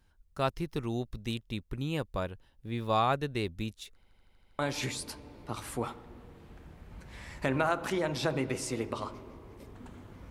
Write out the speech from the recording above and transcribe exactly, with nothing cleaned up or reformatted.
कथत रूप दी टिप्पणियें पर विवाद दे बिच्च injuste parfois. Elle m'a appris à ne jamais baisser les bras.